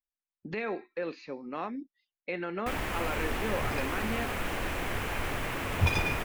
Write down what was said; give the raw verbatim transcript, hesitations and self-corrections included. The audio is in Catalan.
Deu el seu nom en honor a la regió alemanya